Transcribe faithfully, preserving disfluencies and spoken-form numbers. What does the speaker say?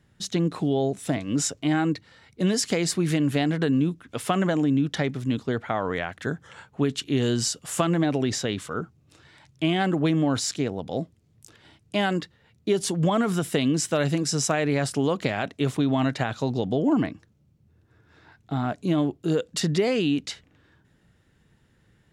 interesting, cool things. And in this case, we've invented a new, a fundamentally new type of nuclear power reactor, which is fundamentally safer and way more scalable. And it's one of the things that I think society has to look at if we want to tackle global warming. Uh, you know, uh, to date,